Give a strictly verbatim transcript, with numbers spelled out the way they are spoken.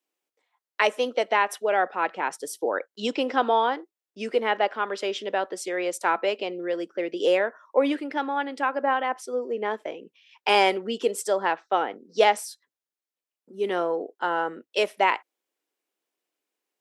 I think that that's what our podcast is for. You can come on, you can have that conversation about the serious topic and really clear the air, or you can come on and talk about absolutely nothing and we can still have fun. Yes, you know, um, if that